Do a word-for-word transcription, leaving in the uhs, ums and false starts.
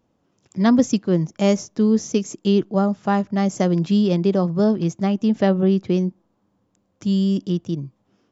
number sequence S two six eight one five nine seven G and date of birth is nineteen February twenty eighteen